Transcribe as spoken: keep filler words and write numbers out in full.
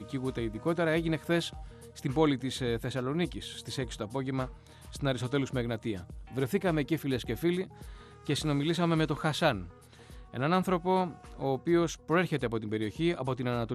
ούτε ειδικότερα, έγινε χθες στην πόλη της Θεσσαλονίκης στις έξι το απόγευμα στην Αριστοτέλους με Εγνατία. Βρεθήκαμε εκεί, φίλες και φίλοι, και συνομιλήσαμε με τον Χασάν, έναν άνθρωπο ο οποίος προέρχεται από την περιοχή, από την Ανατολική